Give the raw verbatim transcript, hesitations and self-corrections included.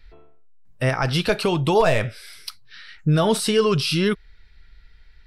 É, a dica que eu dou é não se iludir